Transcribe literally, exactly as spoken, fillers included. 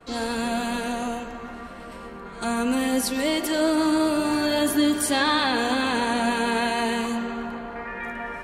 I'm as riddle as the time.